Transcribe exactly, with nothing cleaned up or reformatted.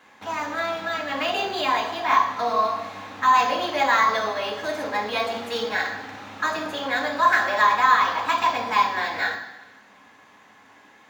แกไม่ไม่มันไม่ได้มีอะไรที่แบบเอออะไรไม่มีเวลาเลยคือถึงมันเรียนจริงๆอ่ะเอาจริงๆนะมันก็หาเวลาได้แต่ถ้าแกเป็นแฟนมันอ่ะ